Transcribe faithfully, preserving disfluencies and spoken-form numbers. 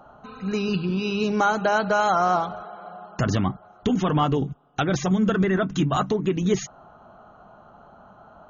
तर्जमा, तुम फरमा दो अगर समुंदर मेरे रब की बातों के लिए